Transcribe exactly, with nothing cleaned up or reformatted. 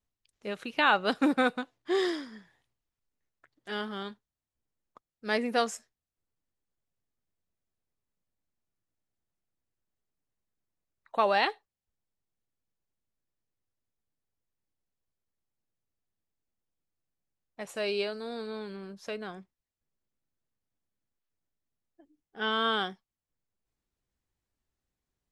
Eu ficava. Aham. Mas então. Qual é? Essa aí eu não, não, não sei não. Ah,